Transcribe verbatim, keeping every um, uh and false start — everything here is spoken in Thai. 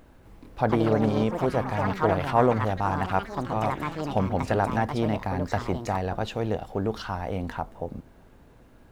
พอดีวันนี้ผู้จัดการป่วยเข้าโรงพยาบาลนะครับก็ผมผมจะรับหน้าที่ในการตัดสินใจแล้วก็ช่วยเหลือคุณลูกค้าเองครับผม